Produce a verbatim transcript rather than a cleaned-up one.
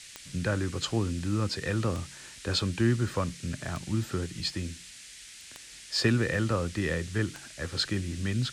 Der løber tråden videre til alteret, der som døbefonten er udført i sten. Selve alteret det er et væld af forskellige mennesker,